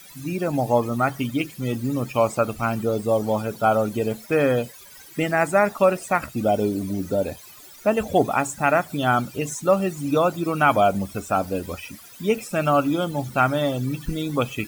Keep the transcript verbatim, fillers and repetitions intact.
زیر مقاومت یک میلیون و چهارصد و پنجاه هزار واحد قرار گرفته، به نظر کار سختی برای عبور داره. ولی خب از طرفی هم اصلاح زیادی رو نباید متصور باشید. یک سناریو محتمل میتونه این باشه